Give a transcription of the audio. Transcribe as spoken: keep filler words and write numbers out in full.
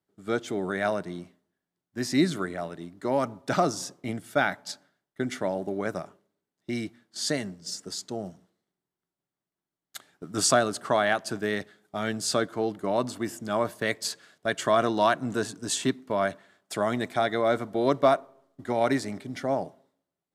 virtual reality, this is reality. God does, in fact, control the weather. He sends the storm. The sailors cry out to their own so-called gods with no effect. They try to lighten the, the ship by throwing the cargo overboard, but God is in control.